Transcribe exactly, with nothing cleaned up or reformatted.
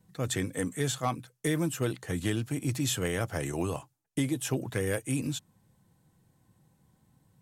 der til en M S-ramt eventuelt kan hjælpe i de svære perioder. Ikke to dage ens.